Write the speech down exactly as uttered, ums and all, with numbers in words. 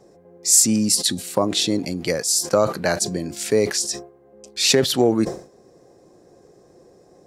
cease to function and get stuck. That's been fixed. Ships will return